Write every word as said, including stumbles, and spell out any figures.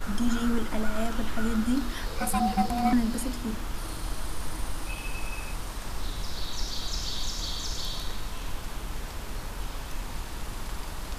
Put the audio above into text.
الدي جي والالعاب والحاجات دي عشان احنا ننبسط فيها.